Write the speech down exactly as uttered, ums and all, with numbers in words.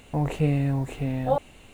โอเคโอเค